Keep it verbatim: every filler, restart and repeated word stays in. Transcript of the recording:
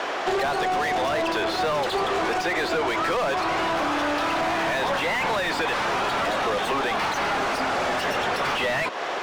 got the green light to sell the tickets that we could. As Jang lays it in after eluding Jang.